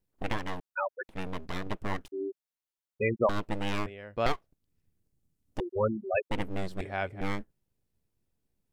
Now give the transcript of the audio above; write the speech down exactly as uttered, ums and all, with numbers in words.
We don't know how much we down to part two. Things are up in the air, but the one light bit of news we have here